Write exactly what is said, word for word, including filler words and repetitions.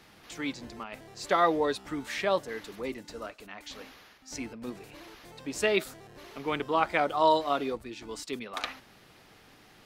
retreat into my Star Wars-proof shelter to wait until I can actually see the movie. To be safe, I'm going to block out all audio-visual stimuli.